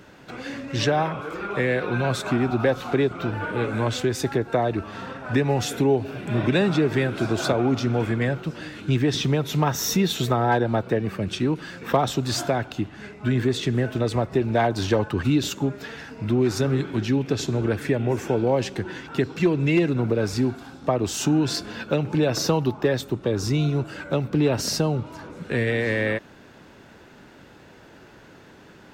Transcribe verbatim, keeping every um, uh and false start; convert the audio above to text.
Já é, o nosso querido Beto Preto, é, nosso ex-secretário, demonstrou no grande evento do Saúde em Movimento investimentos maciços na área materno-infantil. Faço o destaque do investimento nas maternidades de alto risco, do exame de ultrassonografia morfológica, que é pioneiro no Brasil para o SUS, ampliação do teste do pezinho, ampliação... É...